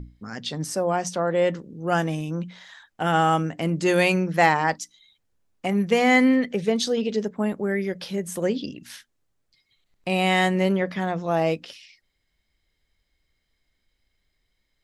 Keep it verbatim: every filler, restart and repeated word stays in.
much. And so I started running um, and doing that. And then eventually you get to the point where your kids leave. And then you're kind of like,